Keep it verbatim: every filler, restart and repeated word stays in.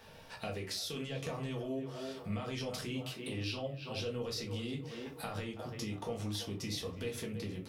avec Sonia Carnero, Marie Gentric et Jean Jeannot Rességuier, à réécouter quand vous le souhaitez sur b f m t v.